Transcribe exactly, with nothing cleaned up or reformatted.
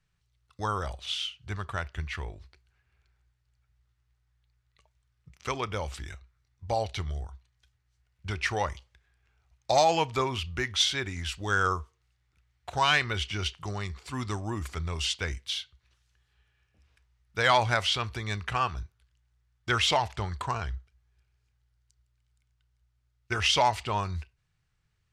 Where else? Democrat-controlled. Philadelphia, Baltimore, Detroit, all of those big cities where crime is just going through the roof in those states. They all have something in common. They're soft on crime. They're soft on